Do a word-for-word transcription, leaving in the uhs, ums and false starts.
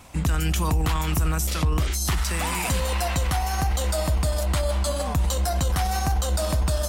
Done twelve rounds and I still look to take.